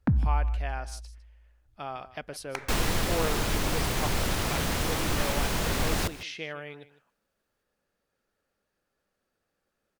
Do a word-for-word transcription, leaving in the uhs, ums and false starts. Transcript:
podcast uh, episode or this podcast. So, you know, I'm mostly sharing